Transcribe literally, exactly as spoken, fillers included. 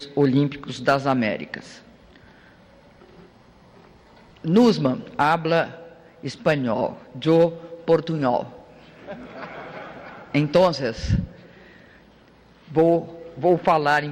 Olímpicos das Américas. Nusman habla español, yo portuñol. Entonces, vou, vou falar em